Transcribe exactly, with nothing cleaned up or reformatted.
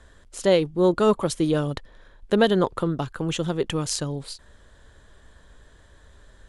Stay, we'll go across the yard. The men will not come back, and we shall have it to ourselves.